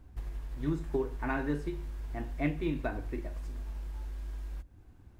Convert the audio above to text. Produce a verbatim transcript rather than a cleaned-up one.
used for analgesic and anti-inflammatory action.